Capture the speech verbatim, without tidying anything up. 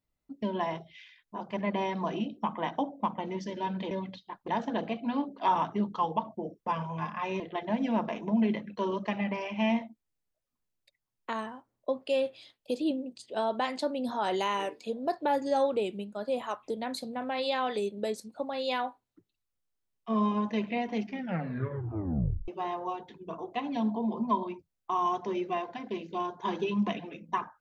như là uh, Canada, Mỹ hoặc là Úc hoặc là New Zealand thì đặc biệt đó sẽ là các nước uh, yêu cầu bắt buộc bằng uh, ai eo là nếu như mà bạn muốn đi định cư ở Canada ha. À ok, thế thì uh, bạn cho mình hỏi là thế mất bao lâu để mình có thể học từ năm chấm năm ai eo đến bảy chấm không ai eo? Ờ, thiệt ra thì cái này tùy vào uh, trình độ cá nhân của mỗi người, uh, tùy vào cái việc uh, thời gian bạn luyện tập